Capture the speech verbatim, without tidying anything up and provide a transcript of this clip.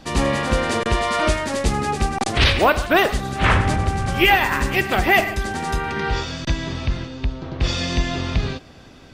What's this? Yeah, it's a hit!